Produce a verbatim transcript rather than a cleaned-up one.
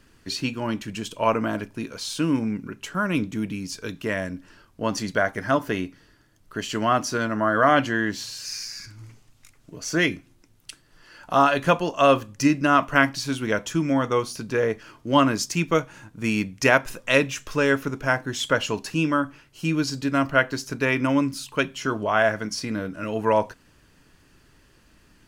Is he going to just automatically assume returning duties again once he's back and healthy? Christian Watson, Amari Rodgers, we'll see. Uh, a couple of did not practices. We got two more of those today. One is Tipa, the depth edge player for the Packers, special teamer. He was a did not practice today. No one's quite sure why. I haven't seen a, an overall